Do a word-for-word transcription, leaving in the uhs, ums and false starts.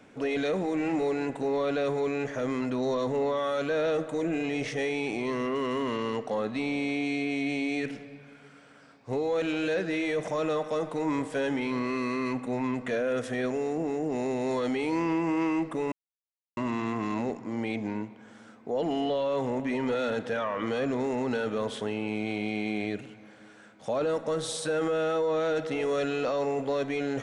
له الملك وله الحمد وهو على كل شيء قدير هو الذي خلقكم فمنكم كافر ومنكم مؤمن والله بما تعملون بصير خلق السماوات والأرض بالحق